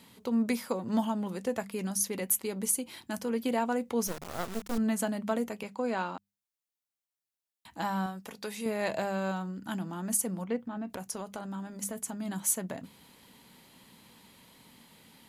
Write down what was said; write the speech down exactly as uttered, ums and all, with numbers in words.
O tom bych mohla mluvit, je taky jedno svědectví, aby si na to lidi dávali pozor, aby to nezanedbali tak jako já. Uh, protože uh, ano, máme se modlit, máme pracovat, ale máme myslet sami na sebe.